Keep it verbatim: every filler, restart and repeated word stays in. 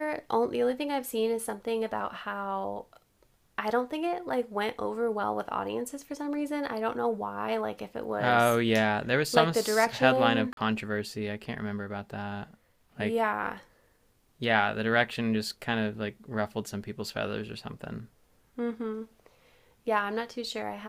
The only thing I've seen is something about how I don't think it like went over well with audiences for some reason. I don't know why. Like if it was. Oh yeah, there was some like, the direction... headline of controversy. I can't remember about that. Like yeah. Yeah, the direction just kind of like ruffled some people's feathers or something. Mhm. Yeah, I'm not too sure. I